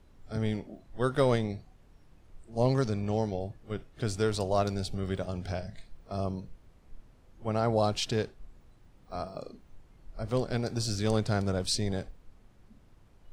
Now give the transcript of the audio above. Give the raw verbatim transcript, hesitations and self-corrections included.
I mean, we're going longer than normal because there's a lot in this movie to unpack. Um, when I watched it, uh, I've only, and this is the only time that I've seen it,